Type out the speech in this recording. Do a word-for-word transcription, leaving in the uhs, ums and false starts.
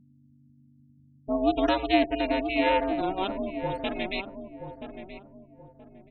वो थोड़ा मुझे ऐसा लगा कि यार और पोस्टर में भी पोस्टर में भी